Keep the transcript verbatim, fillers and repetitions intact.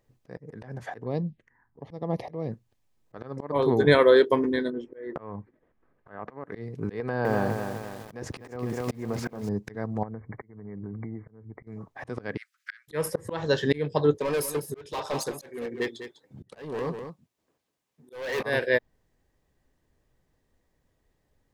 اللي احنا في حلوان، رحنا جامعة حلوان، فلقينا اه برضو. الدنيا قريبة مننا مش بعيد. اه، يعتبر ايه، لقينا ناس كتير أوي بتيجي مثلا من التجمع، ناس بتيجي من الجيزة، ناس بتيجي من حتت غريبة. يا اسطى في واحد عشان يجي محاضرة تمانية الصبح بيطلع خمسة الفجر من البيت. أيوه. اللي هو ايه ده يا غالي؟